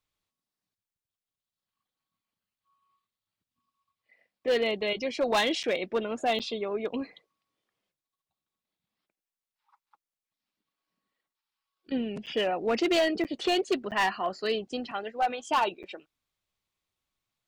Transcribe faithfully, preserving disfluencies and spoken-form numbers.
对对对，就是玩水不能算是游泳。嗯，是我这边就是天气不太好，所以经常就是外面下雨什么。